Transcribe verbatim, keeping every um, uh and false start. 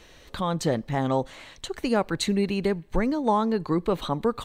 Content panel took the opportunity to bring along a group of Humber